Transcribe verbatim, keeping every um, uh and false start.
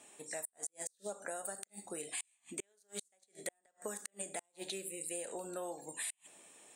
e para fazer a sua prova tranquila. Deus hoje está te dando a oportunidade de viver o novo.